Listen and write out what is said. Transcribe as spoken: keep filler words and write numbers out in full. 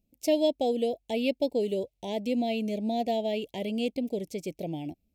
ചവ്വ Paulo Ayyappa Coelho ആദ്യമായി നിർമ്മാതാവായി അരങ്ങേറ്റം കുറിച്ച ചിത്രമാണ്